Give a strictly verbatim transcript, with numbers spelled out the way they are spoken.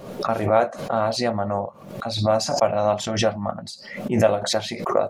Arribat a Àsia Menor, es va separar dels seus germans i de l'exèrcit croat.